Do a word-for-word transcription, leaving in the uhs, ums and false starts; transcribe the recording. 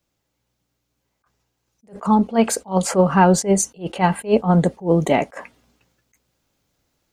The complex also houses a cafe on the pool deck.